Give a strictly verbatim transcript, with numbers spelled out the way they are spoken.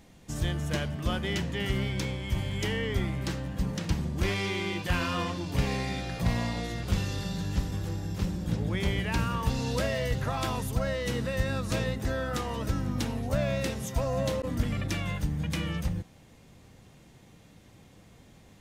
Since that bloody day, way down, way across, way down, way across, way, there's a girl who waits for me.